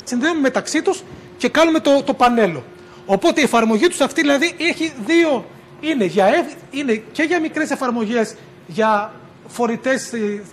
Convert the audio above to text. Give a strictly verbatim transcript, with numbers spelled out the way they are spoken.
συνδέουμε μεταξύ τους και κάνουμε το, το πανέλο. Οπότε η εφαρμογή τους αυτή δηλαδή έχει δύο, είναι, για, είναι και για μικρές εφαρμογές, για φορητές